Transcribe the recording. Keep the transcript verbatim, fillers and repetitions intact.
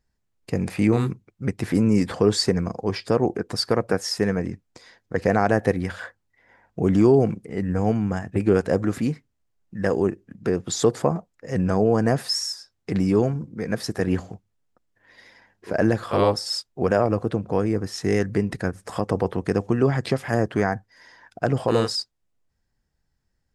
كان في مم. يوم متفقين يدخلوا السينما واشتروا التذكرة بتاعت السينما دي، فكان عليها تاريخ. واليوم اللي هم رجعوا يتقابلوا فيه لقوا ب- بالصدفة ان هو نفس اليوم بنفس تاريخه. فقال لك اه. خلاص، ولقوا علاقتهم قوية، بس هي البنت كانت اتخطبت وكده، كل واحد شاف حياته يعني. قالوا مم. خلاص،